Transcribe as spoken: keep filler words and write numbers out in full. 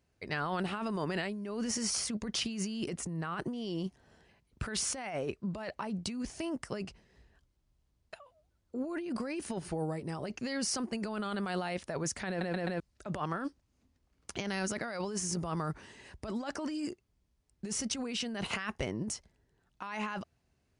right now and have a moment. I know this is super cheesy. It's not me per se, but I do think, like, what are you grateful for right now? Like, there's something going on in my life that was kind of a bummer. And I was like, all right, well, this is a bummer. But luckily, the situation that happened, I have